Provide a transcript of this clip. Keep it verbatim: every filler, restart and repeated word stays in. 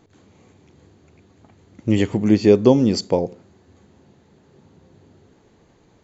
я куплю тебе дом не спал